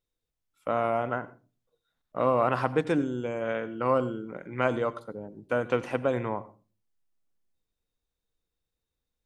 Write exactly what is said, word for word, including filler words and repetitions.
فانا اه انا حبيت ال- اللي هو المقلي اكتر. يعني انت انت بتحب انهي نوع؟